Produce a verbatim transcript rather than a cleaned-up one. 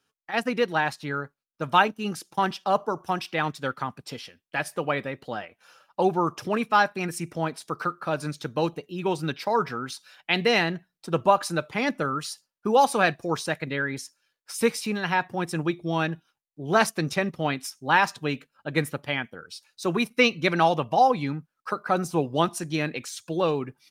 as they did last year, the Vikings punch up or punch down to their competition. That's the way they play. Over twenty-five fantasy points for Kirk Cousins to both the Eagles and the Chargers, and then to the Bucs and the Panthers, who also had poor secondaries, sixteen and a half points in week one, less than ten points last week against the Panthers. So we think, given all the volume, Kirk Cousins will once again explode